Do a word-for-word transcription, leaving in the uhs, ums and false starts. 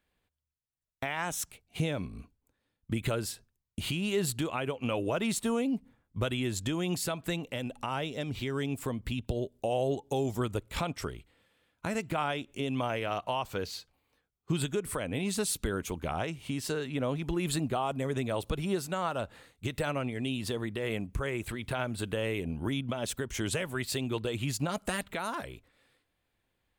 Ask him, because he is do. I don't know what he's doing, but he is doing something. And I am hearing from people all over the country. I had a guy in my uh, office who's a good friend, and he's a spiritual guy. He's a, you know, he believes in God and everything else, but he is not a get down on your knees every day and pray three times a day and read my scriptures every single day. He's not that guy.